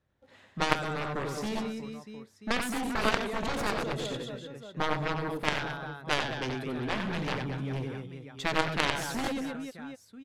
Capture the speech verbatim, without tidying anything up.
مردم پرسید مسیح برای کجا زاده بشه؟ مردم گفتند در بیت الله یهودیه، چرا که از سوی